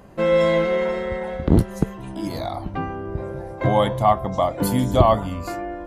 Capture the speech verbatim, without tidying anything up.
Yeah. Boy, talk about two doggies